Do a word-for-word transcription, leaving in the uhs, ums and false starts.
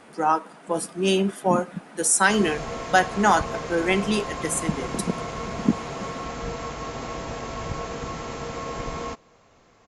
Brock was named for the signer, but not apparently a descendant.